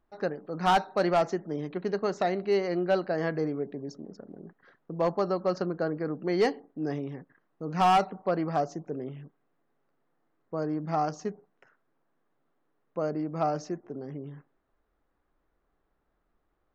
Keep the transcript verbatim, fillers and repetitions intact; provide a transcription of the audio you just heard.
करें तो घात परिभाषित नहीं है, क्योंकि देखो साइन के एंगल का यहाँ डेरिवेटिव इसमें शामिल है, तो बहुपद अवकल समीकरण के रूप में ये नहीं है, तो घात परिभाषित नहीं है, परिभाषित परिभाषित नहीं है।